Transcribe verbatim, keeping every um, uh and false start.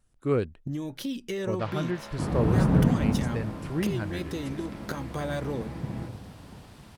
Good. For the hundred pistoles, there remains then three hundred.